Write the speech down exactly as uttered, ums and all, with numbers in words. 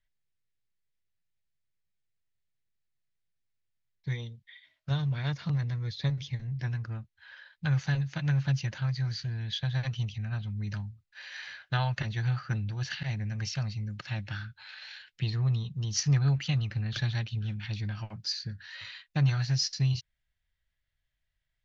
对，然后麻辣烫的那个酸甜的那个那个番番那个番茄汤就是酸酸甜甜的那种味道，然后感觉和很多菜的那个相性都不太搭。比如你你吃牛肉片，你可能酸酸甜甜的还觉得好吃，那你要是吃一些